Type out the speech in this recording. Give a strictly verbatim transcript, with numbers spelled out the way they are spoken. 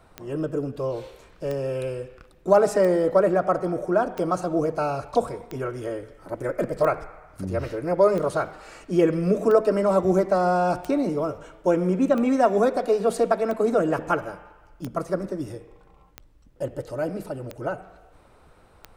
Y él me preguntó, eh, ¿cuál, es, eh, ¿cuál es la parte muscular que más agujetas coge? Y yo le dije, el pectoral. Efectivamente, no me puedo ni rozar. ¿Y el músculo que menos agujetas tiene? Y digo, bueno, pues en mi vida, en mi vida, agujeta que yo sepa que no he cogido es la espalda. Y prácticamente dije, el pectoral es mi fallo muscular.